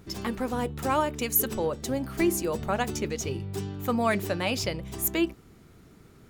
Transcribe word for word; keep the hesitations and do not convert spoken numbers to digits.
and provide proactive support to increase your productivity. For more information, speak